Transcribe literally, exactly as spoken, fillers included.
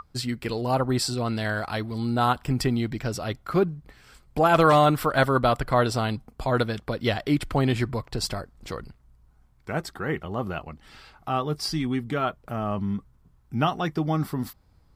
You get a lot of Reese's on there. I will not continue because I could blather on forever about the car design part of it. But yeah, H-Point is your book to start, Jordan. That's great. I love that one. Uh, let's see. We've got um, Not Like the One from